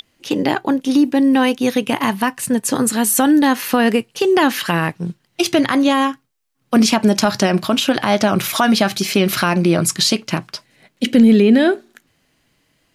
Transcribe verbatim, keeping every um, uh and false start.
Kinder und liebe neugierige Erwachsene zu unserer Sonderfolge Kinderfragen. Ich bin Anja und ich habe eine Tochter im Grundschulalter und freue mich auf die vielen Fragen, die ihr uns geschickt habt. Ich bin Helene